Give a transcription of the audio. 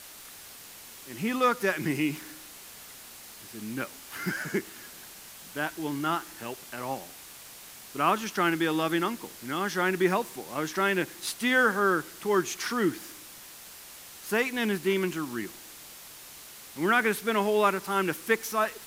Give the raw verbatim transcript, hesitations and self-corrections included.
And he looked at me and said, no, that will not help at all. But I was just trying to be a loving uncle. You know, I was trying to be helpful. I was trying to steer her towards truth. Satan and his demons are real. And we're not going to spend a whole lot of time to fix,